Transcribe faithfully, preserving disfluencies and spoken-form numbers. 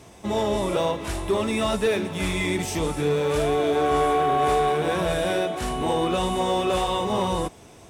مولا دنیا دلگیر شده، مولا مولا مولا